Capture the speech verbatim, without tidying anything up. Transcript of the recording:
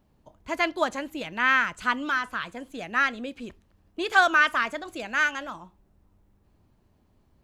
ถ้าฉันกลัวฉันเสียหน้าฉันมาสายฉันเสียหน้านี้ไม่ผิดนี่เธอมาสายฉันต้องเสียหน้างั้นหรอ